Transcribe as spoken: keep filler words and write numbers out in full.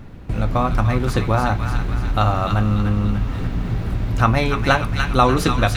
แล้วก็ทำให้รู้สึกว่าเอ่อมันทำให้ร่างเรารู้สึกแบบ